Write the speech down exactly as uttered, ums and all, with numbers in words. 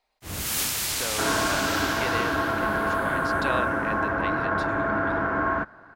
So get in, get those rides done, and then they head to